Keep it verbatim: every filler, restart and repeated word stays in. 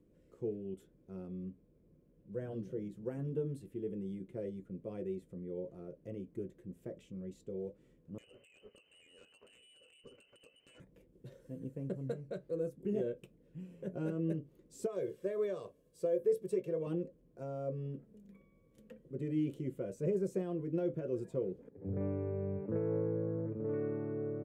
called um, Rowntree's Randoms. If you live in the U K, you can buy these from your uh, any good confectionery store. And don't you think on here? Well, that's black. um, so there we are. So this particular one, um, we'll do the E Q first. So here's a sound with no pedals at all.